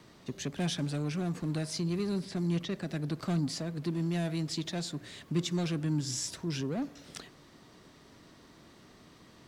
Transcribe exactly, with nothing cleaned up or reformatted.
Przepraszam, założyłam fundację, nie wiedząc, co mnie czeka tak do końca. Gdybym miała więcej czasu, być może bym stchórzyła.